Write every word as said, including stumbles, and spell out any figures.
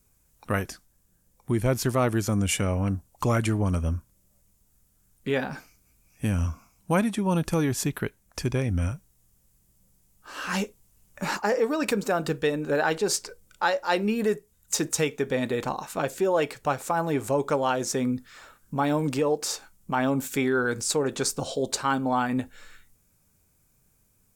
Right. We've had survivors on the show. I'm glad you're one of them. Yeah. Yeah. Why did you want to tell your secret today, Matt? I, I it really comes down to Ben that I just, I, I needed to take the Band-Aid off. I feel like by finally vocalizing my own guilt, my own fear, and sort of just the whole timeline,